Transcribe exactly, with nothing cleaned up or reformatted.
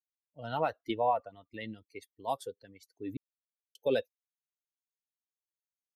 olen alati vaadanud lennukis plaksutamist kui kollektiivset